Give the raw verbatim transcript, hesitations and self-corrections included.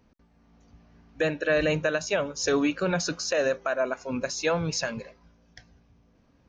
Dentro de la instalación se ubica una subsede para la Fundación Mi Sangre.